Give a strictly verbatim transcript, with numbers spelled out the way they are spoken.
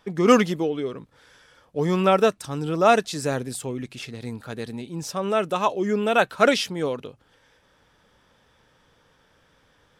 görür gibi oluyorum. Oyunlarda tanrılar çizerdi soylu kişilerin kaderini. İnsanlar daha oyunlara karışmıyordu.